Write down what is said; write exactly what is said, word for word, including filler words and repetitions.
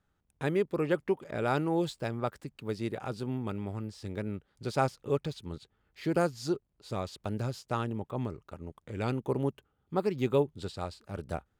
اَمہِ پروجیکٹُک اعلان اوس تَمہِ وقتٕکۍ وزیر اعظم منموہن سنگھَن زٕساس أٹھس منٛز شُراہ زٕ ساس پنداہَس تانۍ مُکمل کرنُک اعلان کوٚرمُت، مگر یہِ گوٚو زٕساس ارداہ۔